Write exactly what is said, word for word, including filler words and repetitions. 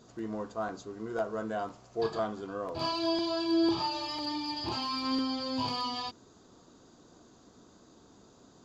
three more times. So we can do that rundown four times in a row.